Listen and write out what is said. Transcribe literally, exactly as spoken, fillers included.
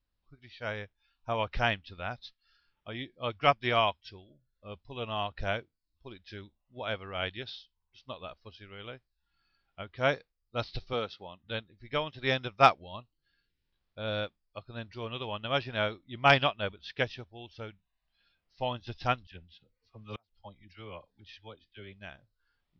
quickly show you how I came to that. I, I grab the arc tool, uh, pull an arc out, pull it to whatever radius. It's not that fussy really. Okay, that's the first one. Then if we go on to the end of that one, uh, I can then draw another one. Now as you know, you may not know, but SketchUp also finds the tangent from the last point you drew up, which is what it's doing now.